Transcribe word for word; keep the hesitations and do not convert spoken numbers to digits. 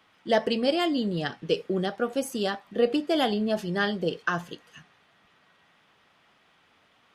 La primera línea de una profecía repite la línea final de África.